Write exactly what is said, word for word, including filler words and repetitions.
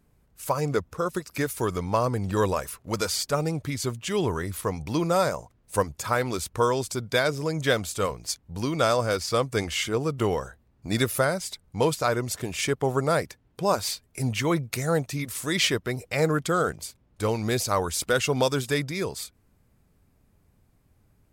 Find the perfect gift for the mom in your life with a stunning piece of jewelry from Blue Nile. From timeless pearls to dazzling gemstones, Blue Nile has something she'll adore. Need it fast? Most items can ship overnight. Plus, enjoy guaranteed free shipping and returns. Don't miss our special Mother's Day deals.